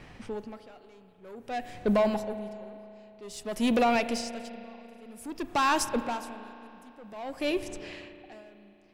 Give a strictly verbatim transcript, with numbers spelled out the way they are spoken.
Bijvoorbeeld mag je alleen lopen, de bal mag ook niet hoog. Dus wat hier belangrijk is, is dat je de bal altijd in de voeten paast in plaats van een diepe bal geeft.